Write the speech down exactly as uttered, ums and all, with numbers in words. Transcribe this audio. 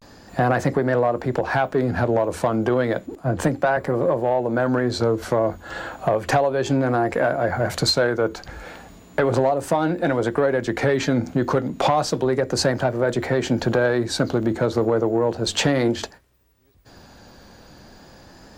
And I think we made a lot of people happy and had a lot of fun doing it. I think back of, of all the memories of, uh, of television, and I, I have to say that it was a lot of fun and it was a great education. You couldn't possibly get the same type of education today simply because of the way the world has changed.